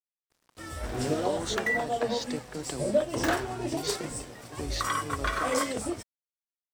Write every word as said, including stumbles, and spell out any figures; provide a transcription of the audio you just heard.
We also have a stepbrother with me. He's a waste of